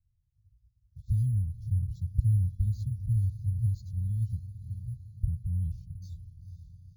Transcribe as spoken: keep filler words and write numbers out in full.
Fairy clips appear basically in history preparations.